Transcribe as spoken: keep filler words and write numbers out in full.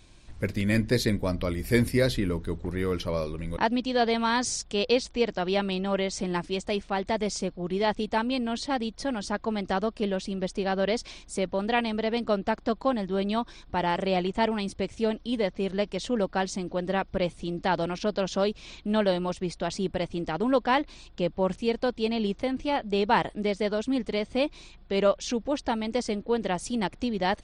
pertinentes en cuanto a licencias y lo que ocurrió el sábado al domingo. Ha admitido además que es cierto, había menores en la fiesta y falta de seguridad, y también nos ha dicho, nos ha comentado que los investigadores se pondrán en breve en contacto con el dueño para realizar una inspección y decirle que su local se encuentra precintado. Nosotros hoy no lo hemos visto así precintado. Un local que, por cierto, tiene licencia de bar desde dos mil trece, pero supuestamente se encuentra sin actividad